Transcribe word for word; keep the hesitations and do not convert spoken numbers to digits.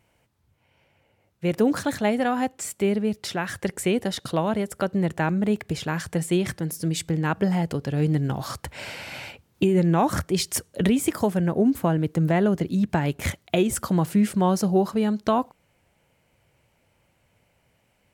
Wer dunkle Kleider anhat, der wird schlechter sehen. Das ist klar, jetzt gerade in der Dämmerung, bei schlechter Sicht, wenn es zum Beispiel Nebel hat oder auch in der Nacht. In der Nacht ist das Risiko für einen Unfall mit dem Velo oder E-Bike eins Komma fünf Mal so hoch wie am Tag.